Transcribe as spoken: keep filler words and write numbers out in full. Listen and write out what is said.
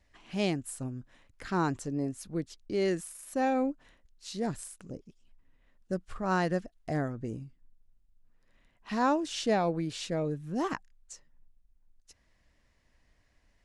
handsome countenance, which is so justly the pride of Araby. How shall we show that?